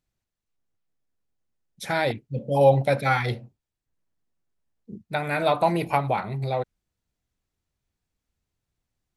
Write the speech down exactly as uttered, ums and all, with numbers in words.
ใช่เปิดโปงกระจายดังนั้นเราต้องมีความหวังเรา